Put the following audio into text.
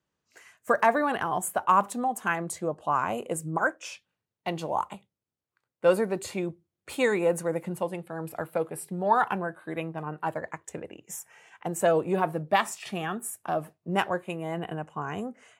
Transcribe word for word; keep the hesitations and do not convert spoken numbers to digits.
For everyone else, the optimal time to apply is March and July. Those are the two periods where the consulting firms are focused more on recruiting than on other activities. And so you have the best chance of networking in and applying